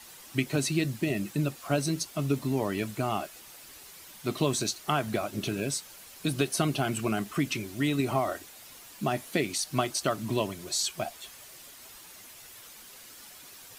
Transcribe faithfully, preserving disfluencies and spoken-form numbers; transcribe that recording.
because he had been in the presence of the glory of God. The closest I've gotten to this is that sometimes when I'm preaching really hard, my face might start glowing with sweat.